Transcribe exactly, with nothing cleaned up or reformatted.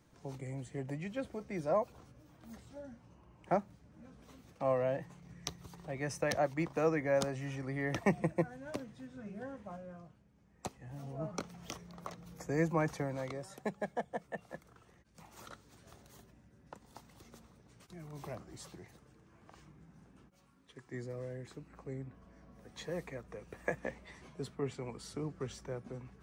Full games here. Did you just put these out? Yes, sir. Huh? Yep. All right. I guess I, I beat the other guy that's usually here. I know, it's usually here by now. Yeah, well, today's my turn, I guess. Yeah, we'll grab these three. Check these out right here, super clean. But check out that bag. This person was super stepping.